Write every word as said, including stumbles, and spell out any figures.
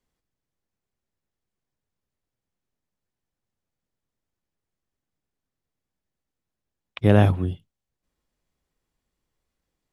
يا لهوي.